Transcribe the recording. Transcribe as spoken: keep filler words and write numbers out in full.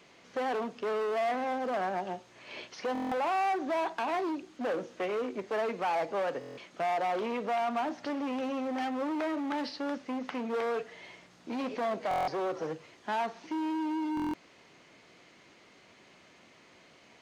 disseram que eu era escandalosa, ai, não sei, e por aí vai agora. Paraíba masculina, mulher, macho, sim senhor, e tantas outras, assim.